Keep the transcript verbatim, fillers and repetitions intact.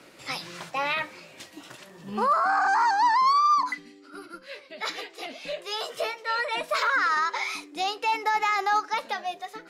살짝. 음. 오!任天堂でさ、任天堂であのお菓子食べるとさ、